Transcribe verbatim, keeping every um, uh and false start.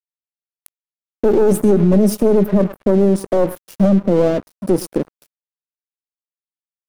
It is the administrative headquarters of Champawat District.